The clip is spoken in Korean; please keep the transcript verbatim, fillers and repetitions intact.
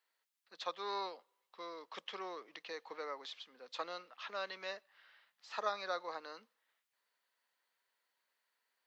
저도 그 겉으로 이렇게 고백하고 싶습니다. 저는 하나님의 사랑이라고 하는